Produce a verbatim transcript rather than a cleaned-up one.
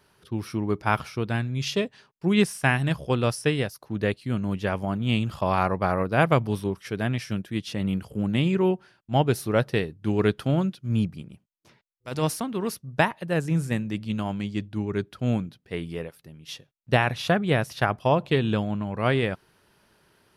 تور شروع به پخش شدن میشه، روی صحنه خلاصه ای از کودکی و نوجوانی این خواهر و برادر و بزرگ شدنشون توی چنین خونه ای رو ما به صورت دور تند میبینیم. و داستان درست بعد از این زندگی نامه دور تند پی گرفته میشه. در شبی از شبها که لئونورای